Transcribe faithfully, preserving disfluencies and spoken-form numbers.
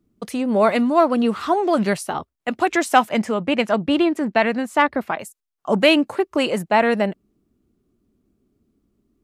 to you more and more when you humble yourself and put yourself into obedience. Obedience is better than sacrifice. Obeying quickly is better than